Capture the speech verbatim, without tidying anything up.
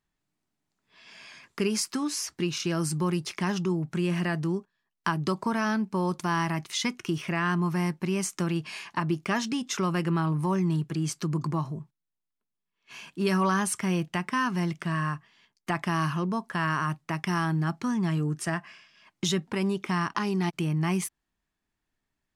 Kristus prišiel zboriť každú priehradu a do Korán pootvárať všetky chrámové priestory, aby každý človek mal voľný prístup k Bohu. Jeho láska je taká veľká, taká hlboká a taká naplňajúca, že preniká aj na tie najstaršie